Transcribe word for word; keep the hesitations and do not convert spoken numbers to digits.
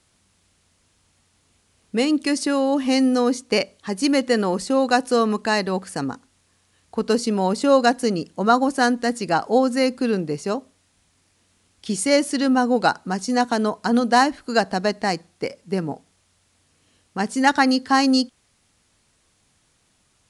免許証を返納して初めてのお正月を迎える奥様。今年もお正月にお孫さんたちが大勢来るんでしょ。帰省する孫が街中のあの大福が食べたいって、でも街中に買いに